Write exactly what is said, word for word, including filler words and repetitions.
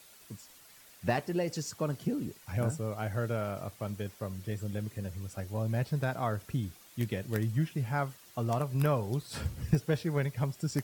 It's, that delay is just going to kill you. I huh? also I heard a, a fun bit from Jason Lemkin, and he was like, well, imagine that R F P you get where you usually have a lot of no's, especially when it comes to